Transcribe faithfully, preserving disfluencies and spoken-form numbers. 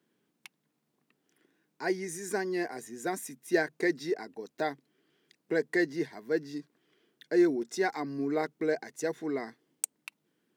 Ayiziza nye aziza si tia kedzi agɔta kple kedzi havedzi eye wòtia amu la kple atiaƒu la.